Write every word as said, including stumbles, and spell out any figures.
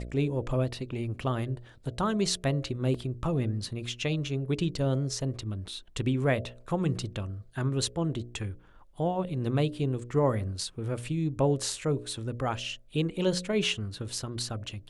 artistically or poetically inclined, the time is spent in making poems and exchanging witty turns, sentiments, to be read, commented on, and responded to, or in the making of drawings with a few bold strokes of the brush, in illustrations of some subject,